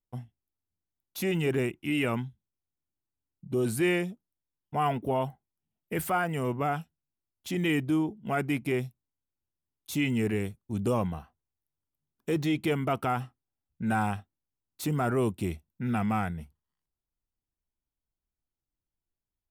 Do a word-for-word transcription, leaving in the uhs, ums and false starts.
Chinyere Iyom, Dozie Nwankwọ, Ifeanyị Ụba, Chinedu Nwadike, Chinyere Udoma, Ejike Mbaka na Chimaroke Nnamani.